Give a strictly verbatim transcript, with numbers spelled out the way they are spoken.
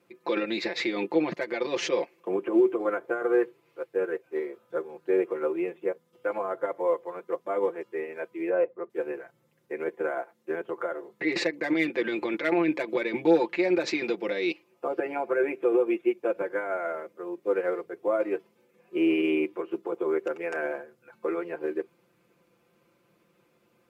Colonización. ¿Cómo está, Cardoso? Con mucho gusto, buenas tardes. Placer este, estar con ustedes, con la audiencia. Estamos acá por, por nuestros pagos este, en actividades propias de la de nuestra de nuestro cargo. Exactamente, lo encontramos en Tacuarembó. ¿Qué anda haciendo por ahí? No, teníamos previsto dos visitas acá a productores agropecuarios y por supuesto que también a las colonias del